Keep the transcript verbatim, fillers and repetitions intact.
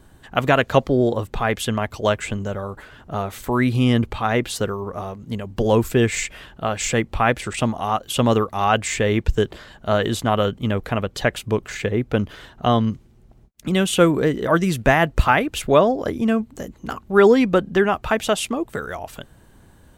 I've got a couple of pipes in my collection that are uh, freehand pipes that are, uh, you know, blowfish uh, shaped pipes or some odd, some other odd shape that uh, is not a, you know, kind of a textbook shape. And, um, you know, so are these bad pipes? Well, you know, not really, but they're not pipes I smoke very often.